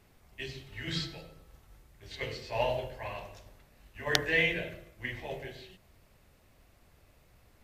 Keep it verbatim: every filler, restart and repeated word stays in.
is useful. It's going to solve a problem. Your data, we hope, is